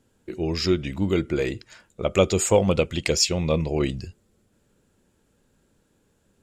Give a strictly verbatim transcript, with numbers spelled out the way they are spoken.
aux jeux du Google Play, la plateforme d'applications d'Android.